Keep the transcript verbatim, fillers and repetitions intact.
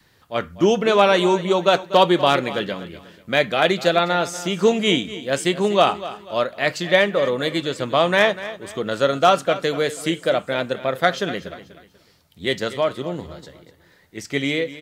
اور ڈوبنے والا یہ بھی ہوگا تو بھی باہر نکل جاؤں گی. میں گاڑی چلانا سیکھوں گی یا سیکھوں گا اور ایکسیڈنٹ اور ہونے کی جو سمبھاونا ہے اس کو نظر انداز کرتے ہوئے سیکھ کر اپنے اندر پرفیکشن لے کر آؤں گی. یہ جذبہ اور جنون ہونا چاہیے. اس کے لیے